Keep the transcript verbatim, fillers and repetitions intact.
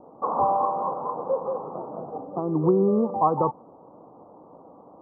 And we are the